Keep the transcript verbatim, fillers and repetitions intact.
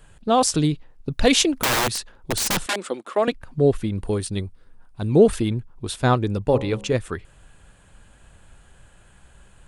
Lastly, the patient Cruz was suffering from chronic morphine poisoning, and morphine was found in the body of Jeffrey.